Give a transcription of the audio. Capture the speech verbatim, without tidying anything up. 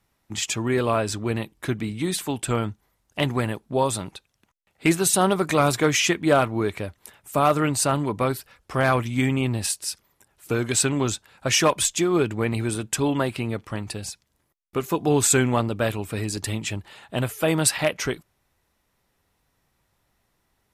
to realise when it could be useful to him and when it wasn't. He's the son of a Glasgow shipyard worker. Father and son were both proud unionists. Ferguson was a shop steward when he was a tool-making apprentice. But football soon won the battle for his attention, and a famous hat-trick